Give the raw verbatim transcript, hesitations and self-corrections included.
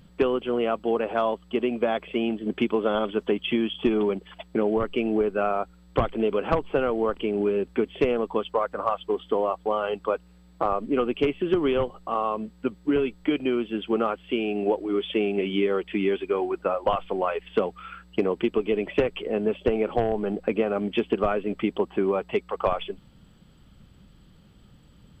diligently our Board of Health, getting vaccines into people's arms if they choose to, and, you know, working with uh, Brockton Neighborhood Health Center, working with Good Sam. Of course, Brockton Hospital is still offline, but, um, you know, the cases are real. Um, the really good news is we're not seeing what we were seeing a year or two years ago with uh, loss of life. So, you know, people getting sick and they're staying at home. And, again, I'm just advising people to uh, take precautions.